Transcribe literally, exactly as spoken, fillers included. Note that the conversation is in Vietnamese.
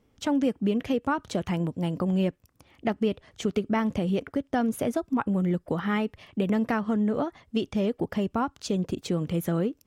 trong việc biến K-pop trở thành một ngành công nghiệp. Đặc biệt, Chủ tịch bang thể hiện quyết tâm sẽ dốc mọi nguồn lực của HYBE để nâng cao hơn nữa vị thế của K-pop trên thị trường thế giới.